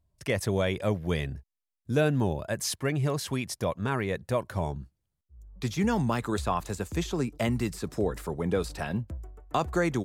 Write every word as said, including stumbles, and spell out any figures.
Getaway a win. Learn more at spring hill suites dot marriott dot com. Did you know Microsoft has officially ended support for Windows ten? Upgrade to